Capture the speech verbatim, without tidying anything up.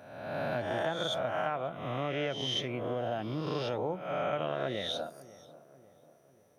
que tan respectava no havia aconseguit guardar ni un rosegó per a la vellesa.